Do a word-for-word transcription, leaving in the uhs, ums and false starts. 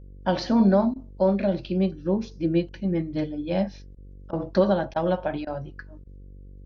El seu nom honra el químic rus Dmitri Mendeleyev, autor de la taula periòdica.